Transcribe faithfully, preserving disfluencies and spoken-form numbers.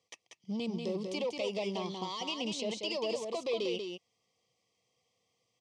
ನಿಮ್ ಬೆವ್ತಿರೋ ಕೈಗಳನ್ನ ಹಾಗೆ ನಿಮ್ ಶರ್ಟಿಗೆ ಒರೆಸ್ಕೋಬೇಡಿ.